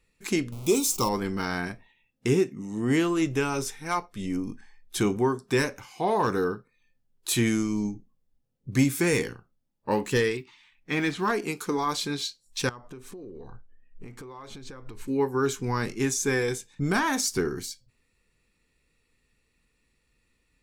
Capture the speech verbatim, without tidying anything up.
Keep this thought in mind. It really does help you to work that harder to be fair. Okay. And it's right in Colossians chapter four. In Colossians chapter four, verse one, it says, Masters,